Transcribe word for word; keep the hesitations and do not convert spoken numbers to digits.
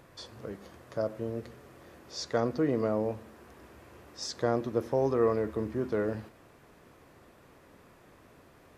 like copying, scan to email, scan to the folder on your computer,